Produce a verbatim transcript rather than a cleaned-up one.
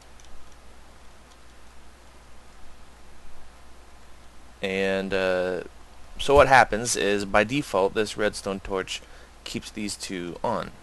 And uh, so what happens is, by default, this redstone torch keeps these two on.